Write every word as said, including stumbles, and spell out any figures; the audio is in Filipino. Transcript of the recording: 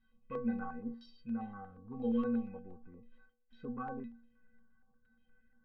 pagnanais na gumawa ng mabuti. Subalit